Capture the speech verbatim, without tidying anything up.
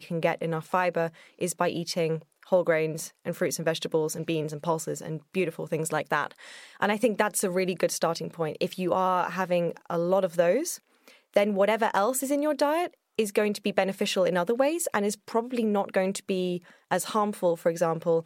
can get enough fibre is by eating whole grains and fruits and vegetables and beans and pulses and beautiful things like that. And I think that's a really good starting point. If you are having a lot of those, then whatever else is in your diet is going to be beneficial in other ways and is probably not going to be as harmful, for example,